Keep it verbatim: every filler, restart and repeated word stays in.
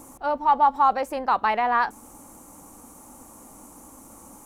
เออพอพอพอไปซีนต่อไปได้ละ